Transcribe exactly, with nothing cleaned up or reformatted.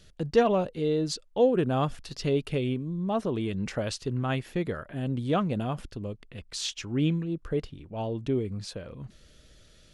Adela is old enough to take a motherly interest in my figure, and young enough to look extremely pretty while doing so.